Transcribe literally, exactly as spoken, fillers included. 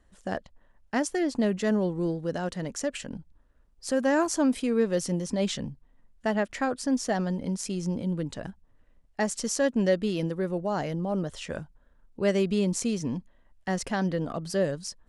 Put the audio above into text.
that, as there is no general rule without an exception, so there are some few rivers in this nation that have trouts and salmon in season in winter, as 'tis certain there be in the river Wye in Monmouthshire, where they be in season, as Camden observes,